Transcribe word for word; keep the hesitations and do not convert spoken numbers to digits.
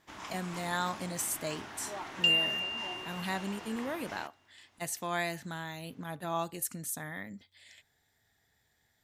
am now in a state where I don't have anything to worry about as far as my, my dog is concerned.